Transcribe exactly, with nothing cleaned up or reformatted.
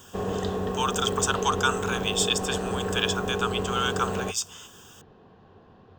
por traspasar por Cam Reddish. Este es muy interesante también. Yo creo que Cam Reddish